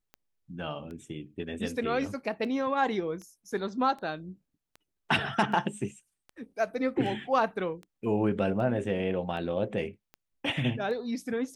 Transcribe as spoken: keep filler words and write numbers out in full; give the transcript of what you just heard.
No, sí, tiene Y usted no ha sentido. visto que ha tenido varios, se los matan. Sí, sí. Ha tenido como cuatro. Uy, Batman es severo, malote. Claro, y usted no ha visto